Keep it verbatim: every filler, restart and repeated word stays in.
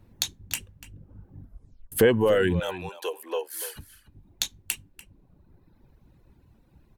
February na month of love.